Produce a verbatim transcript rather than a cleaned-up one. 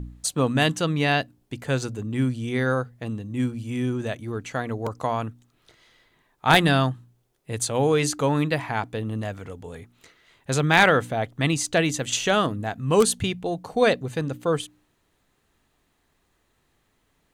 momentum yet because of the new year and the new you that you were trying to work on. I know it's always going to happen inevitably. As a matter of fact, many studies have shown that most people quit within the first